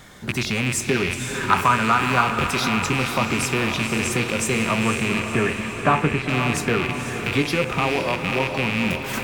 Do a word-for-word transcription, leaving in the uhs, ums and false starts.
Petition any spirits. I find a lot of y'all petitioning too much fucking spirits just for the sake of saying I'm working with a spirit. Stop petitioning any spirit. Get your power up, work on you.